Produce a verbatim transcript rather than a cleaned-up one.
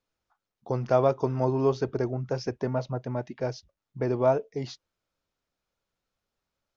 Contaba con módulos de preguntas de temas matemáticas, verbal e historia.